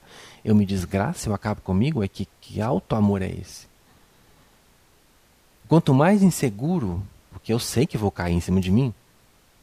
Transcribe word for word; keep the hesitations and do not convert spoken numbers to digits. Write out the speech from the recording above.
eu me desgraço, eu acabo comigo? É que, que auto-amor é esse? Quanto mais inseguro, porque eu sei que vou cair em cima de mim,